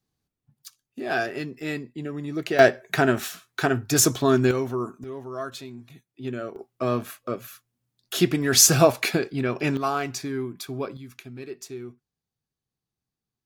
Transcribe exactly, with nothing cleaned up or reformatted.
Yeah, and and you know when you look at kind of kind of discipline, the over the overarching you know of of keeping yourself you know in line to to what you've committed to.